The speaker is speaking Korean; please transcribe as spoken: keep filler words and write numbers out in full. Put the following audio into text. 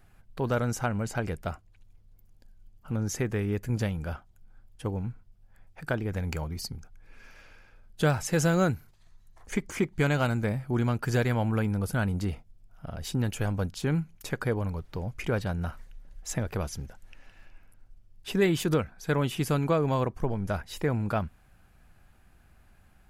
또 다른 삶을 살겠다 하는 세대의 등장인가 조금 헷갈리게 되는 경우도 있습니다. 자, 세상은 휙휙 변해가는데 우리만 그 자리에 머물러 있는 것은 아닌지 아, 신년 초에 한 번쯤 체크해보는 것도 필요하지 않나 생각해봤습니다. 시대 이슈들 새로운 시선과 음악으로 풀어봅니다. 시대음감.